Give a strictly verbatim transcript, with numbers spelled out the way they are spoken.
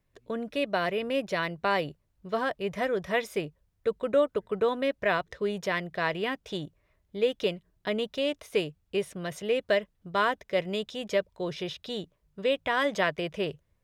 उनके बारे में जान पाई, वह इधर उधर से, टुकड़ों टुकड़ों में प्राप्त हुई जानकारियां थी, लेकिन, अनिकेत से, इस मसले पर, बात करने की जब कोशिश की, वे टाल जाते थे